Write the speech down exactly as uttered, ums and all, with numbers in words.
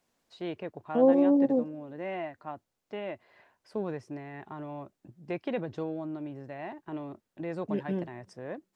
し、結構体に合ってるとおお。思うので、買って、そうですね、あの、できれば常温の水で、あの、冷蔵庫に入ってうんうん。ないやつ。